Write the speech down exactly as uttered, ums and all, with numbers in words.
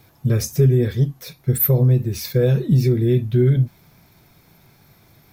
La stellérite peut former des sphères isolées de